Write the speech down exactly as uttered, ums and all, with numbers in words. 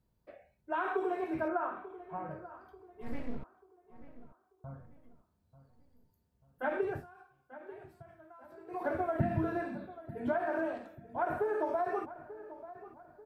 plan book लेके निकलना family के साथ फैमिली के स्पेंड करना, को घर पे बैठे पूरे दिन एंजॉय कर रहे हैं और फिर मोबाइल को